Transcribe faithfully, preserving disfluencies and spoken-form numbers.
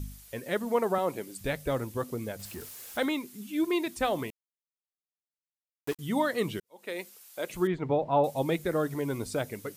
and everyone around him is decked out in Brooklyn Nets gear. I mean, you mean to tell me that you are injured? Okay, that's reasonable. I'll, I'll make that argument in a second. But